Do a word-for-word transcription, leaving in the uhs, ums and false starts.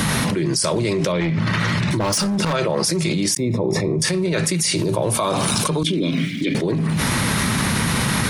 聯手應對。麻生太郎星期二試圖澄清一日之前嘅講法，佢補充話日本